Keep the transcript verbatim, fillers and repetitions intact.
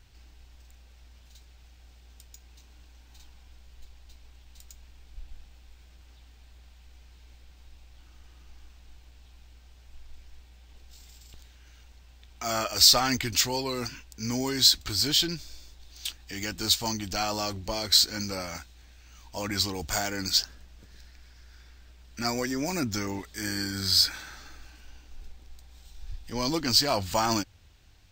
Uh, assign controller noise position. You get this funky dialog box and uh, all these little patterns. Now what you want to do is you want to look and see how violent